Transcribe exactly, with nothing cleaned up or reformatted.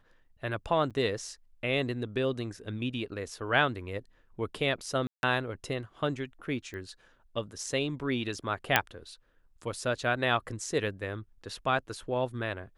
and upon this, and in the buildings immediately surrounding it, were camped some nine or ten hundred creatures of the same breed as my captors, for such I now considered them, despite the suave manner